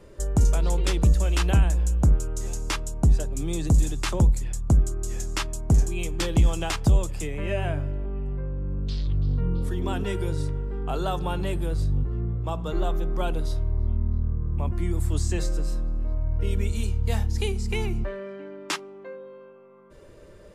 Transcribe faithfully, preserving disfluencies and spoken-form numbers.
I know baby twenty-nine. It's like the music do the talking. We ain't really on that talking, yeah. Free my niggas, I love my niggas, my beloved brothers, my beautiful sisters. B B E, yeah, ski, ski.